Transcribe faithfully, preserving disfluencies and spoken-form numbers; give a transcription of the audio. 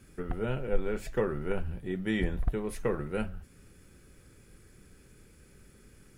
Eller skalve. Jeg begynte å skalve.